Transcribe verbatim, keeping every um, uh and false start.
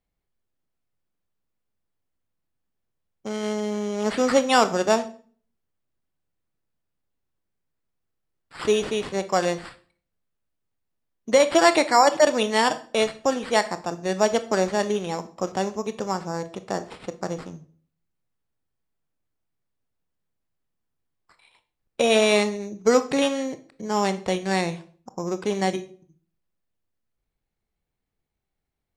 Mm, es un señor, ¿verdad? Sí, sí, sé cuál es. De hecho, la que acabo de terminar es policíaca, tal vez vaya por esa línea. Contame un poquito más, a ver qué tal, si se parecen. En Brooklyn noventa y nueve o Brooklyn noventa y nueve.